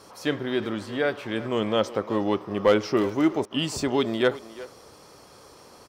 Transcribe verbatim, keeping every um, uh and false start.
Всем привет, друзья! Очередной наш такой вот небольшой выпуск. И сегодня я